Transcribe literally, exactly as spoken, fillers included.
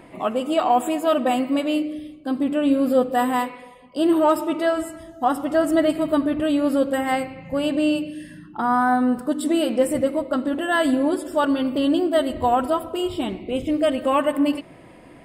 और देखिए ऑफिस और बैंक में भी कंप्यूटर यूज होता है। इन हॉस्पिटल्स हॉस्पिटल्स में देखो कंप्यूटर यूज होता है। कोई भी आ, कुछ भी, जैसे देखो computer are used for maintaining the records of patient, patient का रिकॉर्ड रखने के